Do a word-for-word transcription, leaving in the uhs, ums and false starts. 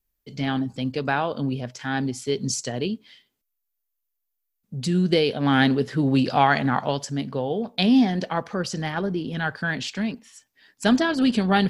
sit down and think about, and we have time to sit and study, do they align with who we are and our ultimate goal and our personality and our current strengths? Sometimes we can run